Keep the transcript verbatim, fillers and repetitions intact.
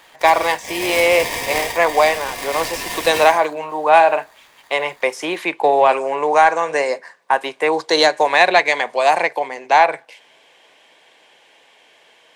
carne así es, es re buena. Yo no sé si tú tendrás algún lugar en específico o algún lugar donde a ti te guste ya comerla que me puedas recomendar.